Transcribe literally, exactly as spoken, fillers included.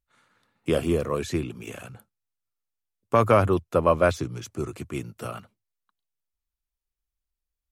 ja hieroi silmiään. Pakahduttava väsymys pyrki pintaan.